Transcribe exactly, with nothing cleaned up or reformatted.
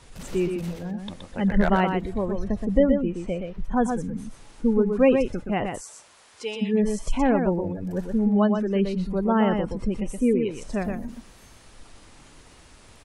Susie Miller, and provided for respectability's sake with husbands who were great coquettes, dangerous, terrible women with whom one's relations were liable to take a serious turn.